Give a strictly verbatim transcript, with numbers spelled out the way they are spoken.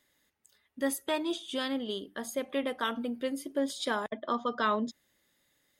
The Spanish Journal, a separate accounting principles chart of accounts.